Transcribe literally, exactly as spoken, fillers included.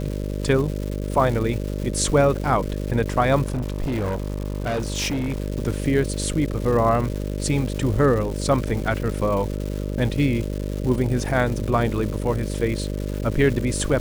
till, finally, it swelled out in a triumphant peal, as she, with a fierce sweep of her arm, seemed to hurl something at her foe, and he, moving his hands blindly before his face, appeared to be swept